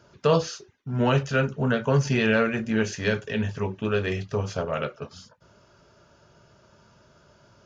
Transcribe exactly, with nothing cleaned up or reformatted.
Todos muestran una considerable diversidad en la estructura de estos aparatos.